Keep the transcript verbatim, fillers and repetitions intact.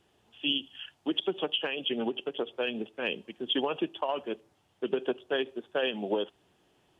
see which bits are changing and which bits are staying the same, because you want to target the bit that stays the same with